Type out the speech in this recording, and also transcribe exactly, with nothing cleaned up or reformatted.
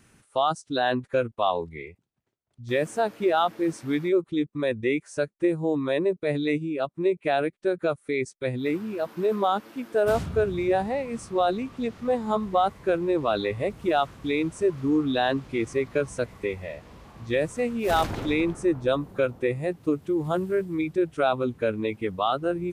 Fast land कर पाओगे। जैसा कि आप इस वीडियो क्लिप में देख सकते हो, मैंने पहले ही अपने कैरेक्टर का फेस पहले ही अपने मार्क की तरफ कर लिया है। इस वाली क्लिप में हम बात करने वाले हैं कि आप प्लेन से दूर लैंड कैसे कर सकते हैं। जैसे ही आप प्लेन से जंप करते हैं तो दो सौ मीटर ट्रैवल करने के बाद ही